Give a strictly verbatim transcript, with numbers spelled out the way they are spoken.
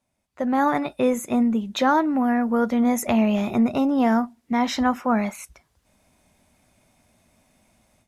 The mountain is in the John Muir Wilderness Area in the Inyo National Forest.